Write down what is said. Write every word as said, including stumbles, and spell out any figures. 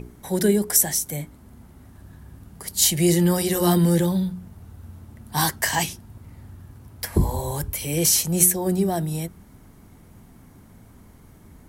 程よくさして、唇の色は無論赤い。到底死にそうには見えん。